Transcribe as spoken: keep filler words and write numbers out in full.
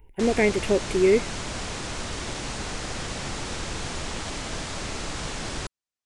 I'm not going to talk to you.